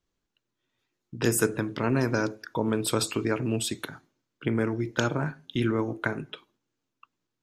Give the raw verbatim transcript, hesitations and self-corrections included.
Desde temprana edad comenzó a estudiar música, primero guitarra y luego canto.